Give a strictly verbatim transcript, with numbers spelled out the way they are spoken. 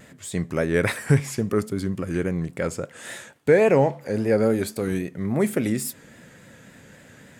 sin playera. Siempre estoy sin playera en mi casa. Pero el día de hoy estoy muy feliz